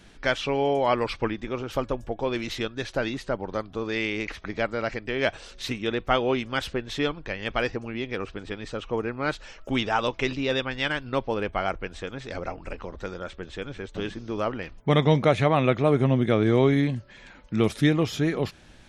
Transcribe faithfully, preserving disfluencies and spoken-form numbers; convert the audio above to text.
caso a los políticos les falta un poco de visión de estadista, por tanto de explicarle a la gente, oiga, si yo le pago hoy más pensión, que a mí me parece muy bien que los pensionistas cobren más, cuidado que el día de mañana no podré pagar pensiones y habrá un recorte de las pensiones, esto es indudable. Bueno, con CaixaBank, la clave económica de hoy, los cielos se